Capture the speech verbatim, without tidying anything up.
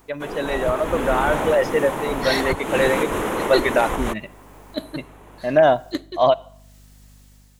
कि मैं चले जाओ ना तो गार्ड तो ऐसे रहते हैं, गन लेके खड़े रहेंगे, बल्कि डाकू हैं है ना। और